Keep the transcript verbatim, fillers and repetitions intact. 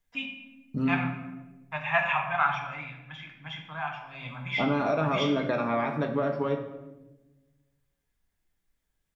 مم. ام فتحات حرفيا عشوائيه، ماشي ماشي بطريقه عشوائيه، مفيش انا انا هقول مفيش لك، انا هبعت لك بقى شويه